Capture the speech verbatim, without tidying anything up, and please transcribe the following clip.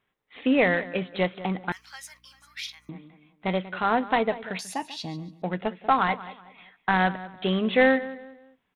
Fear is just an unpleasant emotion that is caused by the perception or the thought of danger,